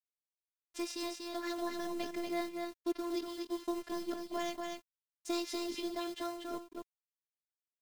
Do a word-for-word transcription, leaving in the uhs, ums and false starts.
这些和我们每个人不同的艺术风格有关，在现实当中，